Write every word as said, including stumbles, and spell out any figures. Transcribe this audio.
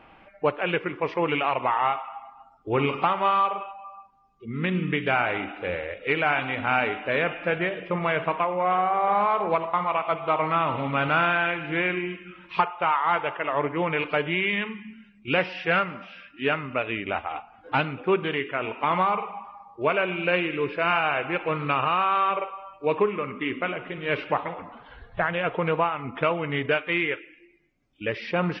وتألف الفصول الأربعة، والقمر من بدايته إلى نهايته يبتدئ ثم يتطور، والقمر قدرناه منازل حتى عاد كالعرجون القديم. لا الشمس ينبغي لها أن تدرك القمر ولا الليل سابق النهار، وكل في فلك يسبحون. يعني أكو نظام كوني دقيق، لا الشمس